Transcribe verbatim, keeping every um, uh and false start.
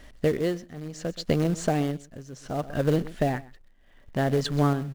there is any such thing in science as a self-evident fact, that is one